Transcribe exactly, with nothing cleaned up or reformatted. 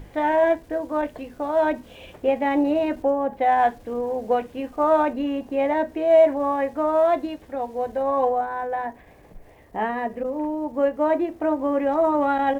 Царству гости ходь, еда не по царству гости ходить, еда первой годик прогодовала, а другой годик прогоревал,